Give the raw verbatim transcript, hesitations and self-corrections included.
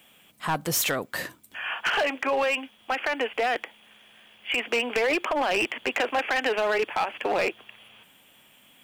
had the stroke? I'm going, my friend is dead. She's being very polite because my friend has already passed away.